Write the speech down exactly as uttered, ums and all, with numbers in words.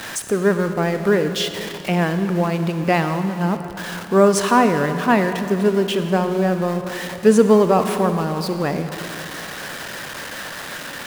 The river by a bridge, and, winding down and up, rose higher and higher to the village of Valluevo, visible about four miles away.